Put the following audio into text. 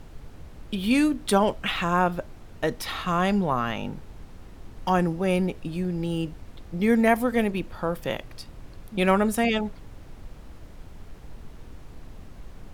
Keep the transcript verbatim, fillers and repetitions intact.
you don't have a timeline on when you need you're never gonna be perfect. You know what I'm saying?